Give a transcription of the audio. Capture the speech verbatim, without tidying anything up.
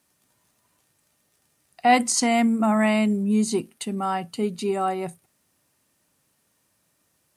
Add Sam Moran music to my T G I F